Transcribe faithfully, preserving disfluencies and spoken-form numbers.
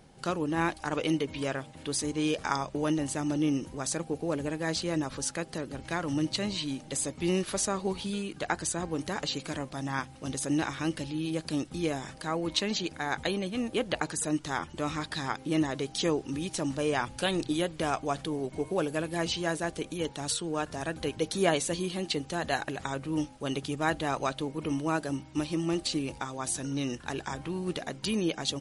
karo na arba'in da biyar. To sai dai a wannan zamanin wasar kokowar gargajiya na fuskantar gagarumin canji da sabbin fasahohi da aka sabunta a shekarar bana, wanda sannan a hankali yakan iya kawo canji a ainihin yadda aka santa. Don haka yana da kyau mu yi tambaya kan yadda wato kokowar gargajiya za ta iya tasowa tare da, da kiyaye sahihancinta da al'adu, wanda ke bada wato gudunmuwa ga muhimmanci a wasannin al'adu da addini a